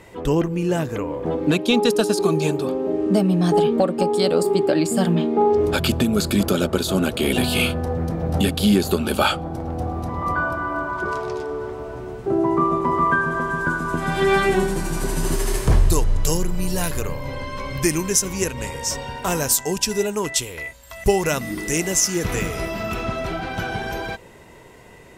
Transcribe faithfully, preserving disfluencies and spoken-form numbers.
Doctor Milagro. ¿De quién te estás escondiendo? De mi madre, porque quiere hospitalizarme. Aquí tengo escrito a la persona que elegí. Y aquí es donde va. Doctor Milagro. De lunes a viernes, a las ocho de la noche, por Antena siete.